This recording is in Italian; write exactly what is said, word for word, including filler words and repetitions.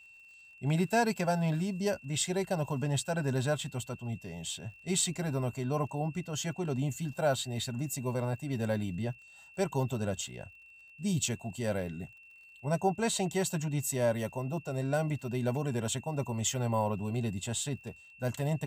I militari che vanno in Libia vi si recano col benestare dell'esercito statunitense. Essi credono che il loro compito sia quello di infiltrarsi nei servizi governativi della Libia per conto della C I A. Dice Cucchiarelli: una complessa inchiesta giudiziaria condotta nell'ambito dei lavori della seconda commissione Moro duemiladiciassette dal tenente